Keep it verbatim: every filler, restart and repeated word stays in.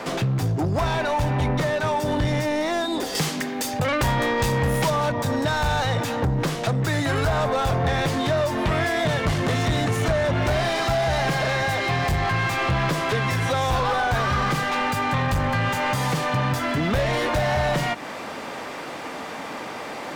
Why don't you get on in for tonight? I'll be your lover and your friend. And she said, baby, think it's alright. Maybe